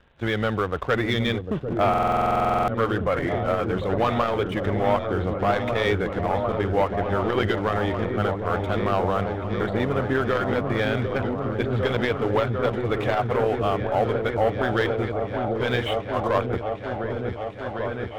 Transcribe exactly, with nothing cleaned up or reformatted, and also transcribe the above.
to be a member of a credit union. Uh, for everybody. Uh, there's a one mile that you can walk. There's a five K that can also be walked. If you're a really good runner, you can sign up for a ten mile run. There's even a beer garden at the end. This is going to be at the west steps of the Capitol. Um, all the all three races finish across the